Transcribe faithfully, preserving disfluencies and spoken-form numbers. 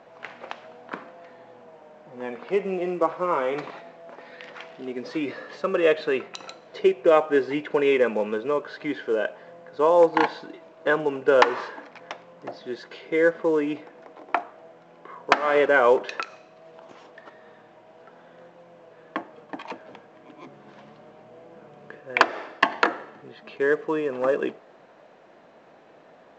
And then hidden in behind, and you can see somebody actually taped off this Z twenty-eight emblem. There's no excuse for that, because all this emblem does is just carefully pry it out. Okay, just carefully and lightly